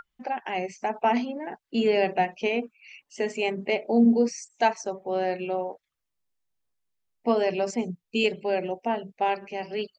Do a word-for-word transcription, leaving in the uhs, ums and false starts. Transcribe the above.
a esta página y de verdad que se siente un gustazo poderlo, poderlo sentir, poderlo palpar, qué rico.